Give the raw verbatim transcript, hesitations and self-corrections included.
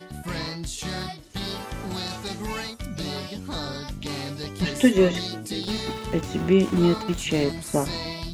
Friends should eat with a great big hug and a kiss. Что девочка, а тебе не отвечает Са?